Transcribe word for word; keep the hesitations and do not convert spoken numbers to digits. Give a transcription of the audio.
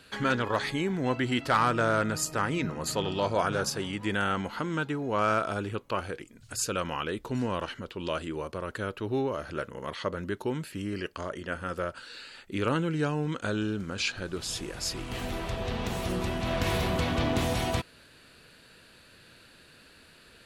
الرحمن الرحيم، وبه تعالى نستعين، وصلى الله على سيدنا محمد وآله الطاهرين. السلام عليكم ورحمة الله وبركاته، أهلا ومرحبا بكم في لقائنا هذا إيران اليوم، المشهد السياسي.